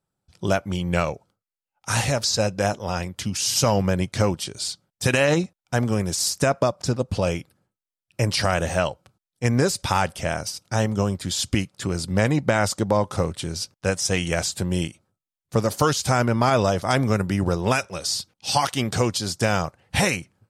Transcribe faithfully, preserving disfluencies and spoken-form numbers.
let me know. I have said that line to so many coaches. Today, I'm going to step up to the plate and try to help. In this podcast, I am going to speak to as many basketball coaches that say yes to me. For the first time in my life, I'm going to be relentless, hawking coaches down. Hey,